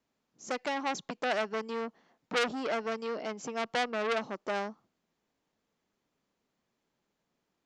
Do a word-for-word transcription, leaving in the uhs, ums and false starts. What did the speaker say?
Second Hospital Avenue, Puay Hee Avenue and Singapore Marriott Hotel